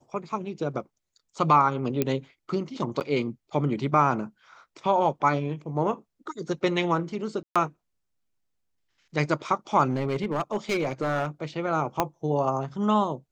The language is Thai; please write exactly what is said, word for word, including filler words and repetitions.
ค่อนข้างที่จะแบบสบายเหมือนอยู่ในพื้นที่ของตัวเอง พอมันอยู่ที่บ้านอะ พอออกไปผมมองว่า ก็อาจจะเป็นในวันที่รู้สึกว่า อยากจะพักผ่อนในเวย์ที่แบบว่า โอเค อยากจะไปใช้เวลากับครอบครัวข้างนอก